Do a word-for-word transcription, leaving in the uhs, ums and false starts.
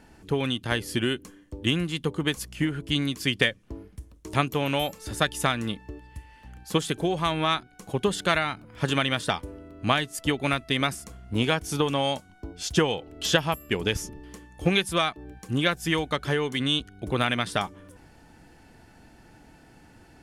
等に対する臨時特別給付金について担当の佐々木さんに、そして後半は今年から始まりました毎月行っていますにがつ度の市長記者発表です。今月はにがつようか火曜日に行われました